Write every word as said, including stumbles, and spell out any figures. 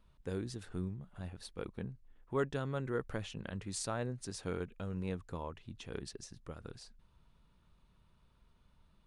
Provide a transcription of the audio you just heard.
those of whom I have spoken, who are dumb under oppression, and whose silence is heard only of God he chose as his brothers.